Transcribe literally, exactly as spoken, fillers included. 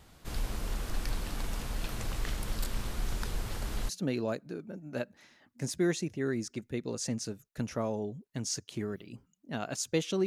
To me, like that conspiracy theories give people a sense of control and security, uh, especially